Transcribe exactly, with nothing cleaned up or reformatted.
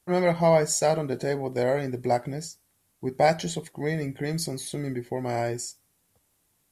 Remember how I sat on the table there in the blackness, with patches of green and crimson swimming before my eyes.